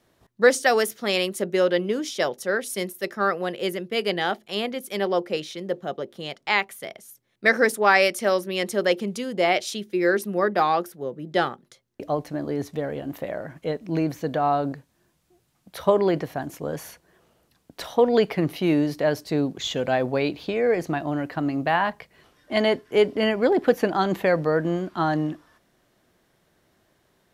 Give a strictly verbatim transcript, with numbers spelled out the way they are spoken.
Bristow is planning to build a new shelter since the current one isn't big enough and it's in a location the public can't access. Mayor Chris Wyatt tells me until they can do that, she fears more dogs will be dumped. Ultimately, it's very unfair. It leaves the dog totally defenseless, totally confused as to, should I wait here? Is my owner coming back? And it, it, and it really puts an unfair burden on